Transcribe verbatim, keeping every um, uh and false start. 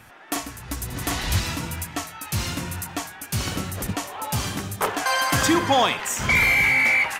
Two points.